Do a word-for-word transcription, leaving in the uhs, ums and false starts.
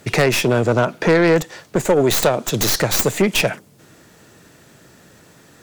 education over that period before we start to discuss the future.